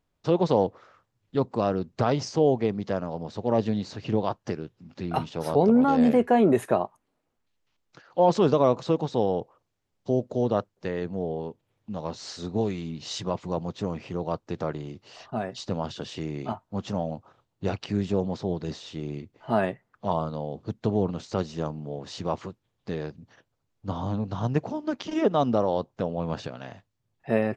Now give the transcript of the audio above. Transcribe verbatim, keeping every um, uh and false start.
それこそ、よくある大草原みたいなのがもうそこら中に広がってるっていうあ、印象があっそんたので、なにでかいんですか？ああ、そうです。だから、それこそ、高校だって、もう、なんかすごい芝生がもちろん広がってたりはい。してましたし、あ、もちろん野球場もそうですし、はい。あの、フットボールのスタジアムも芝生って、な、なんでこんな綺麗なんだろうって思いましたよね。へえ、